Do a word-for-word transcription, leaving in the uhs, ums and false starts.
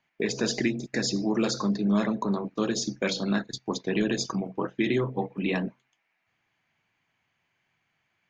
Estas críticas y burlas continuaron con autores y personajes posteriores como Porfirio o Juliano.